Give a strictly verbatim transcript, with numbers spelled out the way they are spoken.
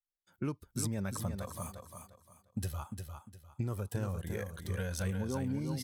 lub zmiana kwantowa. dwa. Nowe teorie, które zajmują miejsce